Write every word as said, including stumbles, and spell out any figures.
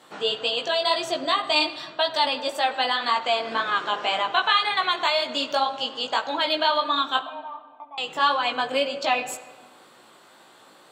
Dating. Ito ay na-receive natin pagka-register pa lang natin mga kapera. Paano naman tayo dito kikita? Kung halimbawa mga kapera, ikaw ay magre-recharge